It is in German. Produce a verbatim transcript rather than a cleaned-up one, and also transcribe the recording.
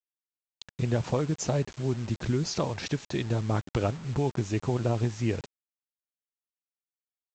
In der Folgezeit wurden die Klöster und Stifte in der Mark Brandenburg säkularisiert.